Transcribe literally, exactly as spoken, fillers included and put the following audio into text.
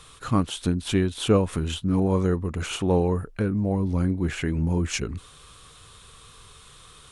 Constancy itself is no other but a slower and more languishing motion.